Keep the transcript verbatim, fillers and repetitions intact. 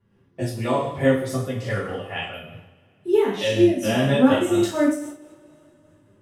As we all prepare for something terrible to happen. Yeah, she And is then it running doesn't. towards